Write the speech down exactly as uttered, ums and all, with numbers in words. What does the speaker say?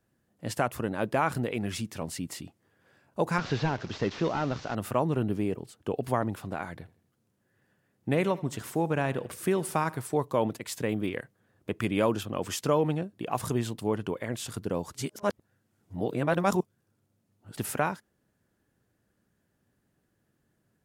en staat voor een uitdagende energietransitie. Ook Haagse Zaken besteedt veel aandacht aan een veranderende wereld, de opwarming van de aarde. Nederland moet zich voorbereiden op veel vaker voorkomend extreem weer, met periodes van overstromingen die afgewisseld worden door ernstige droogte. De vraag